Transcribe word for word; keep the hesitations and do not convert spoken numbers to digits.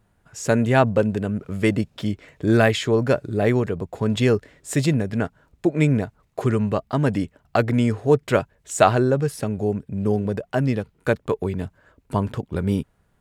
ꯁꯟꯙ꯭ꯌꯥꯕꯟꯗꯅꯝ ꯚꯦꯗꯤꯛꯀꯤ ꯂꯥꯏꯁꯣꯜꯒ ꯂꯥꯏꯑꯣꯟꯔꯕ ꯈꯣꯟꯖꯦꯜ ꯁꯤꯖꯤꯟꯅꯗꯨꯅ ꯄꯨꯛꯅꯤꯡꯅ ꯈꯨꯔꯨꯝꯕ ꯑꯃꯗꯤ ꯑꯒꯅꯤꯍꯣꯇ꯭ꯔ ꯁꯥꯍꯜꯂꯕ ꯁꯪꯒꯣꯝ ꯅꯣꯡꯃꯗ ꯑꯅꯤꯔꯛ ꯀꯠꯄ ꯑꯣꯏꯅ ꯄꯥꯡꯊꯣꯛꯂꯝꯃꯤ ꯫